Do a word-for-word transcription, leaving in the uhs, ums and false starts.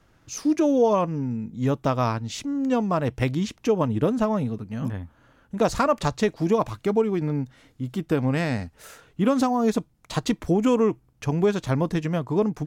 수조 원이었다가 한 십 년 만에 백이십조 원 이런 상황이거든요. 네. 그러니까 산업 자체 구조가 바뀌어버리고 있는 있기 때문에 이런 상황에서 자칫 보조를 정부에서 잘못해주면 그거는 부,